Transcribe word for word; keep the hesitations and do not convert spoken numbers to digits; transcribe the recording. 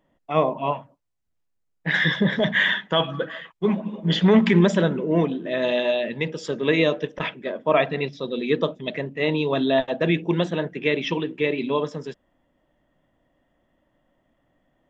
اه اه. طب مم- مش ممكن مثلا نقول آه ان انت الصيدليه تفتح ج- فرع تاني لصيدليتك في مكان تاني، ولا ده بيكون مثلا تجاري، شغل تجاري اللي هو مثلا زي.